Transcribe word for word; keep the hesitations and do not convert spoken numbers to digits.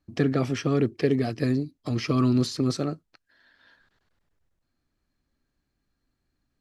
ترجع في شهر بترجع تاني او شهر ونص مثلا.